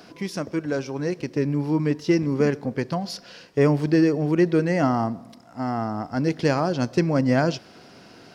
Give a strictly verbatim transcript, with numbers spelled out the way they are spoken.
focus un peu de la journée qui était nouveaux métiers, nouvelles compétences. Et on voulait, on voulait donner un, un, un éclairage, un témoignage